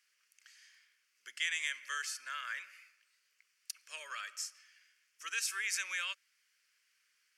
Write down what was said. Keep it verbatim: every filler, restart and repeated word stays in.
Beginning in verse nine, Paul writes, "For this reason we all